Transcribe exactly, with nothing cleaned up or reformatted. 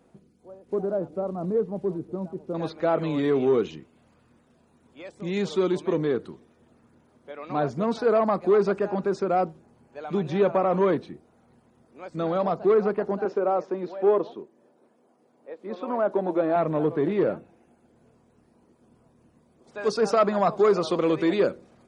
poderá estar na mesma posição que estamos Carmen e eu hoje. Isso eu lhes prometo. Mas não será uma coisa que acontecerá do dia para a noite. Não é uma coisa que acontecerá sem esforço. Isso não é como ganhar na loteria. Vocês sabem uma coisa sobre a loteria?